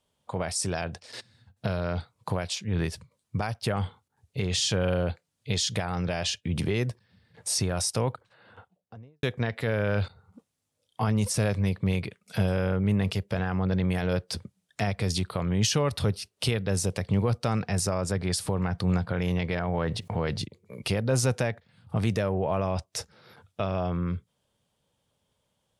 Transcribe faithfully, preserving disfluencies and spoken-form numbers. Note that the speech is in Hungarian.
Kovács Szilárd, Kovács Judit bátyja, és, és Gál András ügyvéd. Sziasztok! A nézőknek annyit szeretnék még mindenképpen elmondani, mielőtt elkezdjük a műsort, hogy kérdezzetek nyugodtan, ez az egész formátumnak a lényege, hogy, hogy kérdezzetek. A videó alatt um,